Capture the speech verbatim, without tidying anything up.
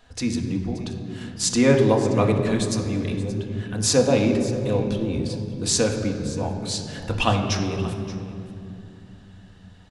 Seas of Newport, steered along the rugged coasts of New England, and surveyed, ill-pleased, the surf-beaten rocks, the pine tree and